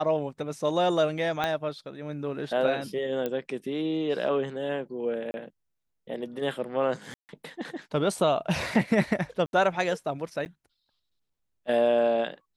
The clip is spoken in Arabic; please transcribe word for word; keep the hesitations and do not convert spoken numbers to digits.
حرام وبتاع، بس والله يلا انا جايه معايا فشخ اليومين دول قشطه فعلا يعني. في نايتات كتير قوي هناك، و يعني الدنيا خربانه. طب يا اسطى طب تعرف حاجه يا اسطى عن بورسعيد؟ آه